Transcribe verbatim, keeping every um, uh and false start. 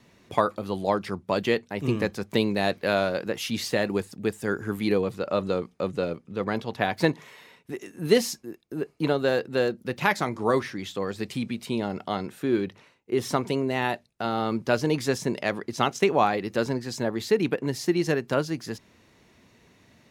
part of the larger budget. I think mm. that's a thing that uh, that she said with with her, her veto of the of the of the the rental tax. And th- this, you know, the the the tax on grocery stores, the T B T on on food, is something that um, doesn't exist in every. It's not statewide. It doesn't exist in every city, but in the cities that it does exist.